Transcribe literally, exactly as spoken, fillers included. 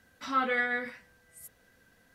Potter